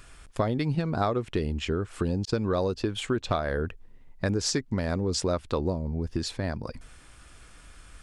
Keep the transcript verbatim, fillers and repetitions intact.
Finding him out of danger, friends and relatives retired, and the sick man was left alone with his family.